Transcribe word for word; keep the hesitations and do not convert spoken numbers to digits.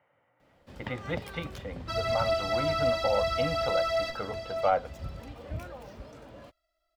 It is this teaching that man's reason or intellect is corrupted by the